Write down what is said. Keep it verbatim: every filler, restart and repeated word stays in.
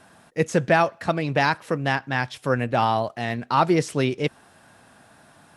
It's about coming back from that match for Nadal. And obviously, if